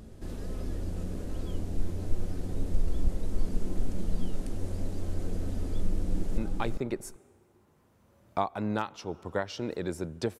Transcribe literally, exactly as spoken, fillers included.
I think it's a natural progression. It is a different